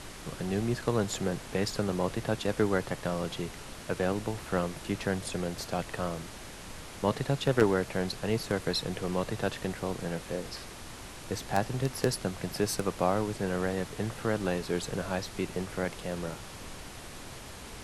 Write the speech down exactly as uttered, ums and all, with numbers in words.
a new musical instrument based on the Multitouch Everywhere technology, available from future instruments dot com. Multitouch Everywhere turns any surface into a multi-touch control interface. This patented system consists of a bar with an array of infrared lasers and a high-speed infrared camera.